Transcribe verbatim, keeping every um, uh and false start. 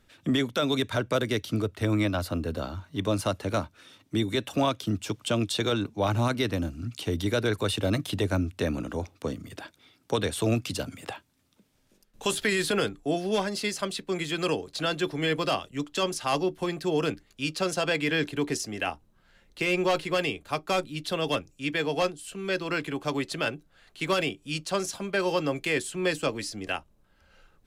미국 당국이 발빠르게 긴급 대응에 나선 데다 이번 사태가 미국의 통화 긴축 정책을 완화하게 되는 계기가 될 것이라는 기대감 때문으로 보입니다. 보도에 송욱 기자입니다. 코스피 지수는 오후 한 시 삼십 분 기준으로 지난주 금요일보다 육 점 사구 포인트 오른 이천사백일을 기록했습니다. 개인과 기관이 각각 이천억 원, 이백억 원 순매도를 기록하고 있지만 기관이 이천삼백억 원 넘게 순매수하고 있습니다.